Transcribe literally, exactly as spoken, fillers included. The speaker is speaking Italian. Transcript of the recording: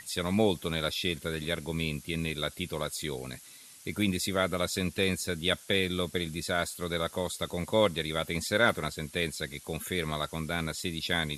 viziano molto nella scelta degli argomenti e nella titolazione. E quindi si va dalla sentenza di appello per il disastro della Costa Concordia, arrivata in serata, una sentenza che conferma la condanna a sedici anni